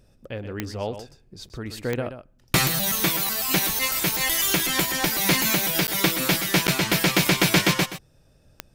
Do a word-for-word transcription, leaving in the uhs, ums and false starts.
And the result is pretty straight up.